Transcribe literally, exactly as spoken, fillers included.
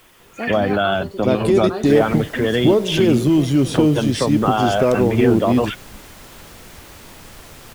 While uh, got tempo, quando Jesus e os seus discípulos estavam reunidos